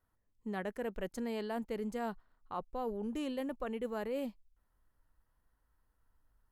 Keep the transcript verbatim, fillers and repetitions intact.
நடக்கிற பிரச்சனை எல்லாம் தெரிஞ்சா அப்பா உண்டு இல்லைன்னு பண்ணிடுவாரே.